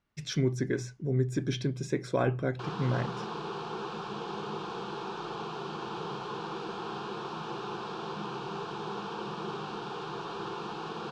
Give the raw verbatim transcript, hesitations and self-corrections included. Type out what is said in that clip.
Nichts Schmutziges, womit sie bestimmte Sexualpraktiken meint.